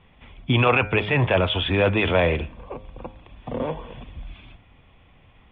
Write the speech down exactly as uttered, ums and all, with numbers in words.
y no representa a la sociedad de Israel.